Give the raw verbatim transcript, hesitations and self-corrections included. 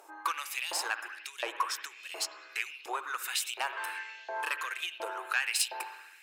Conocerás la cultura y costumbres de un pueblo fascinante, recorriendo lugares increíbles.